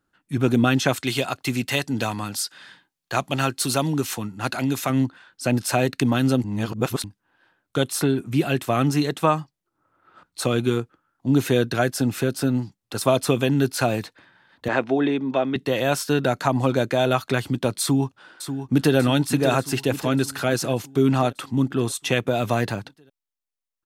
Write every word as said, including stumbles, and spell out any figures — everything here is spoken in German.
über gemeinschaftliche Aktivitäten damals. Da hat man halt zusammengefunden, hat angefangen, seine Zeit gemeinsam... Götzl, wie alt waren Sie etwa? Zeuge, ungefähr dreizehn, vierzehn, das war zur Wendezeit. Der Herr Wohleben war mit der Erste, da kam Holger Gerlach gleich mit dazu. Mitte der neunziger hat sich der Freundeskreis auf Böhnhardt, Mundlos, Zschäpe erweitert.